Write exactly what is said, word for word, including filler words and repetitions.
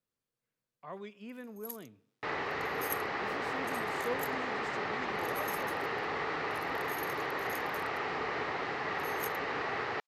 Are we even willing? This is something that's so easy just to read.